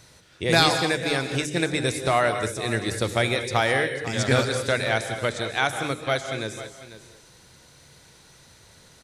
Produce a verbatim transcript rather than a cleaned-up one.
Yeah, now, he's going to be on, he's going to be the star of this interview. So if I get tired, he'll just start to ask the question. Ask him a question as